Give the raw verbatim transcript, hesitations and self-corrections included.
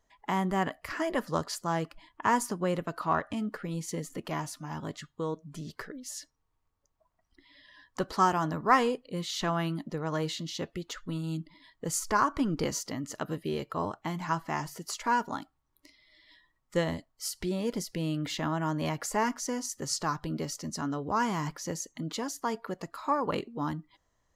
And that it kind of looks like as the weight of a car increases, the gas mileage will decrease. The plot on the right is showing the relationship between the stopping distance of a vehicle and how fast it's traveling. The speed is being shown on the x-axis, the stopping distance on the y-axis, and just like with the car weight one,